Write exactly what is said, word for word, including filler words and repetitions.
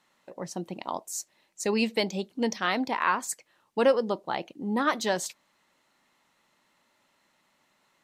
or something else. So we've been taking the time to ask what it would look like, not just